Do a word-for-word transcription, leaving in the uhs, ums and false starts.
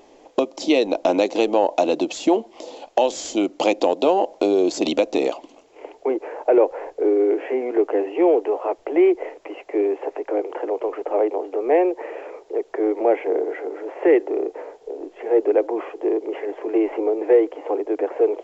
obtiennent un agrément à l'adoption en se prétendant euh, célibataires. Oui, alors euh, j'ai eu l'occasion de rappeler, puisque ça fait quand même très longtemps que je travaille dans ce domaine, que moi je, je, je sais de, je dirais de la bouche de Michel Soulet et Simone Veil, qui sont les deux personnes